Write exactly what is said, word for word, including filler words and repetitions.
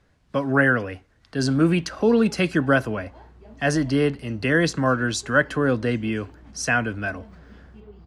But rarely does a movie totally take your breath away, as it did in Darius Marder's directorial debut, Sound of Metal.